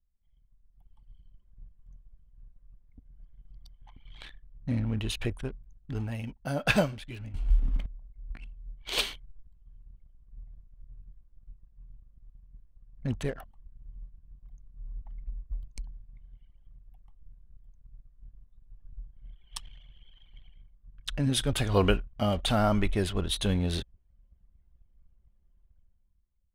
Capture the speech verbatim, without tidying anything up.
And we just pick the, the name, uh, excuse me. Right there. And this is going to take a little bit of time because what it's doing is